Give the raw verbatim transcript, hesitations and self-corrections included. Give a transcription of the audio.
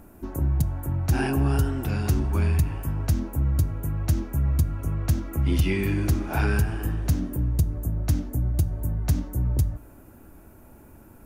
I wonder where you hide.